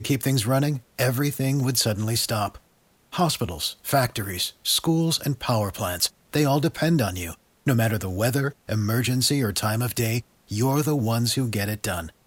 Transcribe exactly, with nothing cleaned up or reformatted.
keep things running, everything would suddenly stop. Hospitals, factories, schools, and power plants, they all depend on you. No matter the weather, emergency, or time of day, you're the ones who get it done.